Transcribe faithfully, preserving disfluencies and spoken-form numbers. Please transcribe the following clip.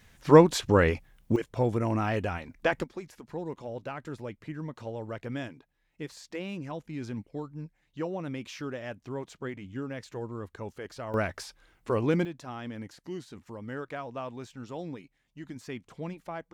Throat spray with povidone iodine. That completes the protocol doctors like Peter McCullough recommend. If staying healthy is important, you'll want to make sure to add throat spray to your next order of Cofix R X. For a limited time and exclusive for America Out Loud listeners only, you can save twenty-five